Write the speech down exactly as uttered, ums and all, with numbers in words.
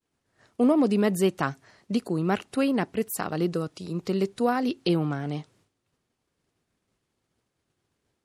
Un uomo di mezza età, di cui Mark Twain apprezzava le doti intellettuali e umane.